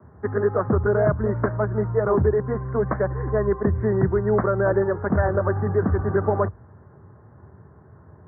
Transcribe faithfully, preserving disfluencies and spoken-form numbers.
Или то, что ты рэп лично, возьми хера, убери печь, сучка. Я не причине, вы не убраны оленем с окраин Новосибирска, тебе помощь.